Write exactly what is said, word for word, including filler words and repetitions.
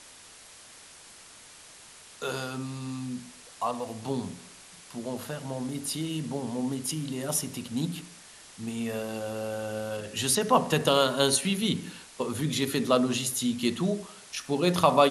Euh, alors bon, pour en faire mon métier, bon, mon métier il est assez technique, mais euh, je sais pas, peut-être un, un suivi. Vu que j'ai fait de la logistique et tout, je pourrais travailler